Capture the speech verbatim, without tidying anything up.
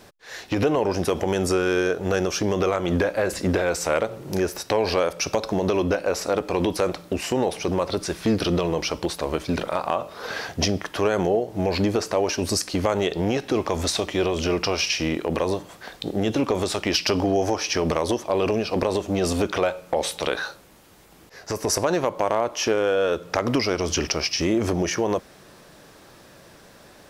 Jedyną różnicą pomiędzy najnowszymi modelami D S i D S R jest to, że w przypadku modelu D S R producent usunął sprzed matrycy filtr dolnoprzepustowy, filtr A A, dzięki któremu możliwe stało się uzyskiwanie nie tylko wysokiej rozdzielczości obrazów, nie tylko wysokiej szczegółowości obrazów, ale również obrazów niezwykle ostrych. Zastosowanie w aparacie tak dużej rozdzielczości wymusiło na